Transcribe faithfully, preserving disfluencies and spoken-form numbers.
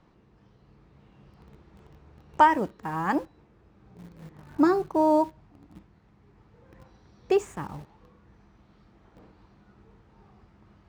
parutan, mangkuk, pisau.